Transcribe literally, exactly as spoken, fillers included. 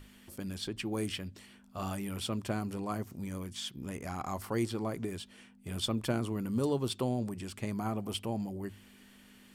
in a situation. Uh, you know, sometimes in life, you know, it's, I'll phrase it like this. You know, sometimes we're in the middle of a storm. We just came out of a storm, or we're